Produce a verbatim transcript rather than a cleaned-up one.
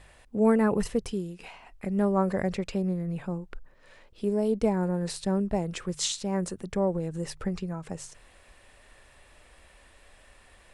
Worn out with fatigue, and no longer entertaining any hope, he lay down on a stone bench which stands at the doorway of this printing office.